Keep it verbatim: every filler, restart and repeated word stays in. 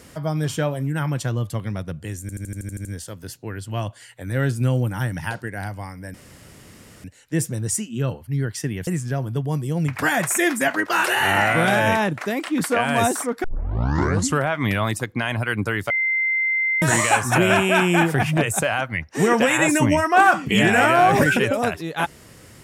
on this show, and you know how much I love talking about the business of the sport as well. And there is no one I am happier to have on than this man, the C E O of New York City. Ladies and gentlemen, the one, the only Brad Sims, everybody. Right. Brad, thank you so guys. much for coming. Thanks for having me. It only took nine hundred thirty-five for you guys to, we, for you guys to have me. We're to waiting to me. warm up, yeah, you know? Yeah, I appreciate that.